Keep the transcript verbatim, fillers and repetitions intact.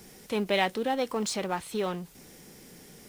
Temperatura de conservación.